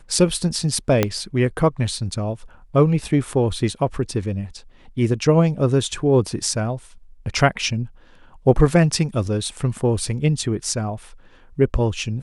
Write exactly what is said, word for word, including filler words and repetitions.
Substance in space we are cognizant of only through forces operative in it, either drawing others towards itself, attraction, or preventing others from forcing into itself, repulsion